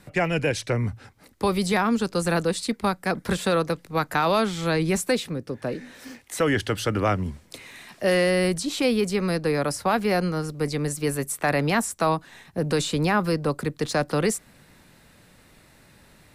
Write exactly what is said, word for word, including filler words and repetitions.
pianę deszczem. Powiedziałam, że to z radości płaka- przyroda płakała, że jesteśmy tutaj. Co jeszcze przed wami? Dzisiaj jedziemy do Jarosławia, no, będziemy zwiedzać Stare Miasto, do Sieniawy, do krypty Czartorysy.